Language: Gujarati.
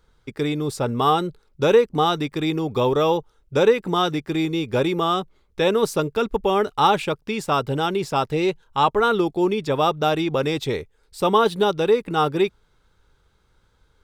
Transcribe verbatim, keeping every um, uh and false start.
દીકરીનું સન્માન, દરેક મા દીકરીનું ગૌરવ, દરેક મા દીકરીની ગરિમા, તેનો સંકલ્પ પણ આ શક્તિ સાધનાની સાથે આપણા લોકોની જવાબદારી બને છે, સમાજના દરેક નાગરિક